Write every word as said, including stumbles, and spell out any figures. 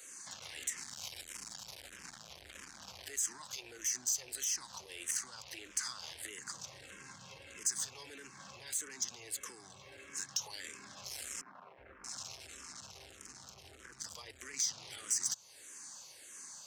Wait. This rocking motion sends a shockwave throughout the entire vehicle. It's a phenomenon NASA engineers call the twang. The vibration passes